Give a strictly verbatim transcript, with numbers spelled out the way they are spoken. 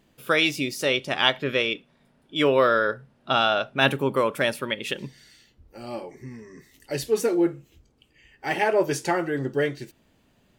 phrase you say to activate your uh, magical girl transformation? Oh, hmm. I suppose that would... I had all this time during the break to